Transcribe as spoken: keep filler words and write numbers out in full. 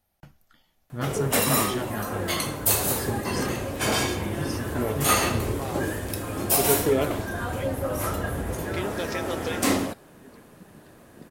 vingt-cinq rue des Jardins, soixante-dix-sept, soixante-dix. Alors,